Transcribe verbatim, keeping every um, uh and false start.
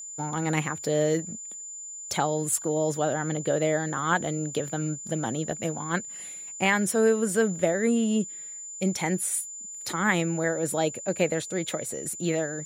long, and I have to tell schools whether I'm going to go there or not and give them the money that they want. And so it was a very intense time where it was like, okay, there's three choices. Either